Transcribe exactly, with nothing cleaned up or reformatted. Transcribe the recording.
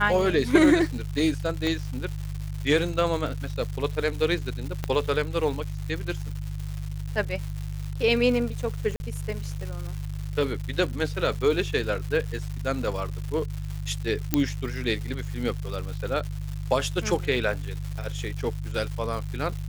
Yani. O öyleyse öylesindir. Değilsen değilsindir. Diğerinde ama mesela Polat Alemdar'ı izlediğinde Polat Alemdar olmak isteyebilirsin. Tabii. Ki eminim birçok çocuk istemiştir onu. Tabii. Bir de mesela böyle şeylerde eskiden de vardı bu. İşte uyuşturucuyla ilgili bir film yapıyorlar mesela. Başta Hı. çok eğlenceli. Her şey çok güzel falan filan.